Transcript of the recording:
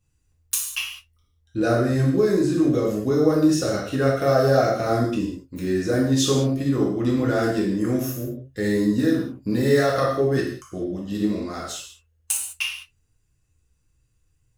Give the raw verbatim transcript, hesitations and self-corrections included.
Laba embwa enzirugavu bw'ewanise akakira kaayo akampi ng'ezannyisa omupiira oguli mu langi emmyufu, enjeru n'eya kakobe ogugiri mu maaso.